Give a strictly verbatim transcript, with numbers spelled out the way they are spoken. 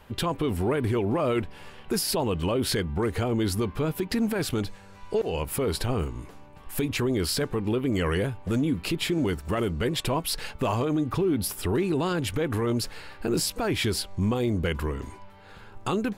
top of Red Hill Road, this solid low-set brick home is the perfect investment or first home. Featuring a separate living area, the new kitchen with granite bench tops, the home includes three large bedrooms and a spacious main bedroom. Underpinned